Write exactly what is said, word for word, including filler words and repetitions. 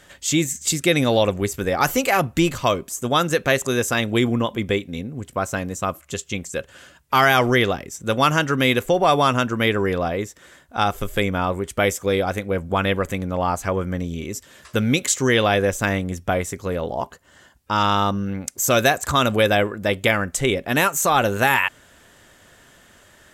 she's she's getting a lot of whisper there. I think our big hopes, the ones that basically they're saying we will not be beaten in, which by saying this I've just jinxed it, are our relays. The one hundred meter, four by one hundred meter relays uh, for females, which basically I think we've won everything in the last however many years. The mixed relay they're saying is basically a lock. Um, so that's kind of where they they guarantee it. And outside of that,